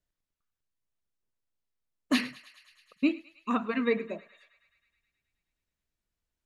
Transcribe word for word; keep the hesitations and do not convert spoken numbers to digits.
Sí, ah, perfecto.